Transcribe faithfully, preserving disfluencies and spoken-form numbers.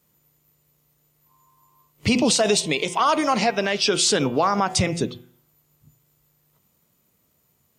People say this to me, if I do not have the nature of sin, why am I tempted?